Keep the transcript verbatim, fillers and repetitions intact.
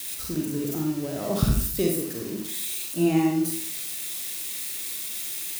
completely unwell physically. And